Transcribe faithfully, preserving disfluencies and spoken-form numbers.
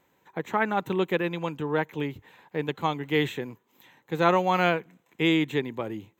I try not to look at anyone directly in the congregation because I don't want to age anybody.